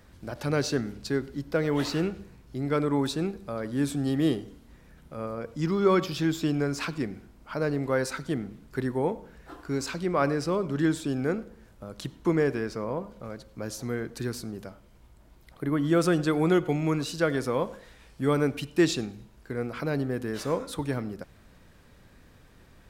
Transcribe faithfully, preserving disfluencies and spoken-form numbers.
나타나심, 즉 이 땅에 오신 인간으로 오신 예수님이 이루어 주실 수 있는 사귐, 하나님과의 사귐, 그리고 그 사귐 안에서 누릴 수 있는 기쁨에 대해서 말씀을 드렸습니다. 그리고 이어서 이제 오늘 본문 시작에서 요한은 빛 대신 그런 하나님에 대해서 소개합니다.